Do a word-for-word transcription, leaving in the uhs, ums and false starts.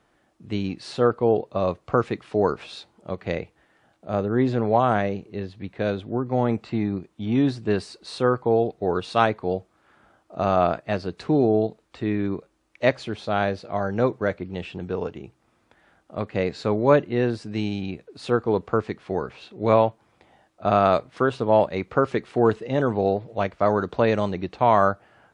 the circle of perfect fourths. Okay, uh, the reason why is because we're going to use this circle or cycle uh, as a tool to exercise our note recognition ability. Okay, so what is the circle of perfect fourths? Well, uh, first of all, a perfect fourth interval, like if I were to play it on the guitar,